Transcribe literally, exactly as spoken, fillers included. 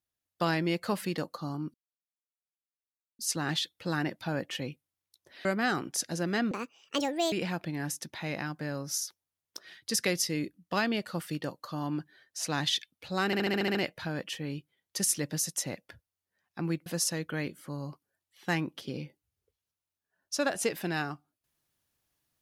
buymeacoffee.com slash planet poetry. For amount as a member, and you're really helping us to pay our bills. Just go to buymeacoffee.com slash planet poetry to slip us a tip. And we'd be so grateful. Thank you. So that's it for now.